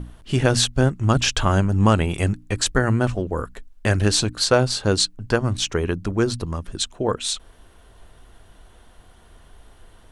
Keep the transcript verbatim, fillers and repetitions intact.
He has spent much time and money in experimental work, and his success has demonstrated the wisdom of his course.